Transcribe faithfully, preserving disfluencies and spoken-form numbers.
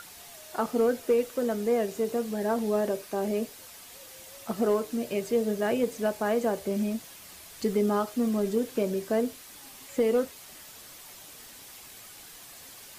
अखरोट पेट को लंबे अरसे तक भरा हुआ रखता है। अखरोट में ऐसे ग़िज़ाई अज्जा पाए जाते हैं जो दिमाग में मौजूद केमिकल सेरो